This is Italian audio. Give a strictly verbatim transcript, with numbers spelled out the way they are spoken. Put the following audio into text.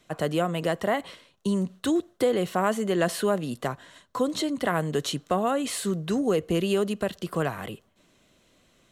di omega tre in tutte le fasi della sua vita, concentrandoci poi su due periodi particolari.